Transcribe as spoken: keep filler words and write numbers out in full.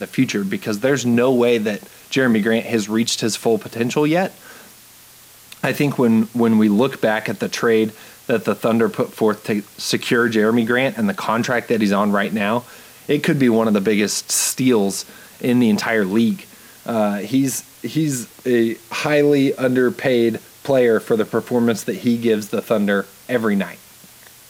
the future, because there's no way that Jeremy Grant has reached his full potential yet. I think when, when we look back at the trade that the Thunder put forth to secure Jeremy Grant and the contract that he's on right now, it could be one of the biggest steals in the entire league. Uh, he's he's a highly underpaid player for the performance that he gives the Thunder every night.